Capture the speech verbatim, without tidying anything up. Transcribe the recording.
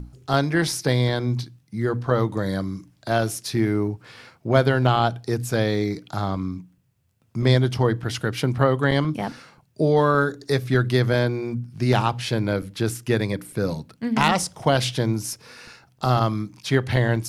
understand your program as to whether or not it's a um, mandatory prescription program, yep. or if you're given the option of just getting it filled. Mm-hmm. Ask questions um, to your parents